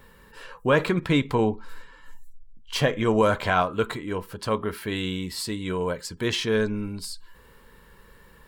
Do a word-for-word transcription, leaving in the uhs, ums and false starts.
Where can people check your work out, look at your photography, see your exhibitions?